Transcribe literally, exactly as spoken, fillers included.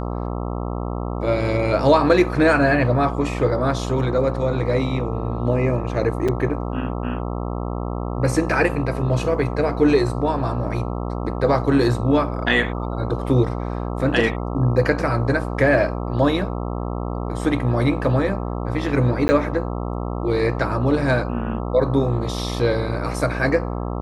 فهو عمال يقنعنا يعني يا جماعه خشوا يا جماعه الشغل دوت هو اللي جاي والميه ومش عارف ايه وكده. بس انت عارف انت في المشروع بيتبع كل اسبوع مع معيد، بيتبع كل اسبوع ايوه دكتور. فانت ايوه الدكاتره عندنا في كميه، سوري كمعيدين كميه، مفيش غير معيده واحده وتعاملها مم. برضو مش احسن حاجه.